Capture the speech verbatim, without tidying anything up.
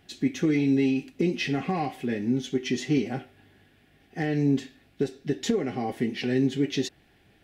between the inch and a half lens, which is here, and the, the two and a half inch lens, which is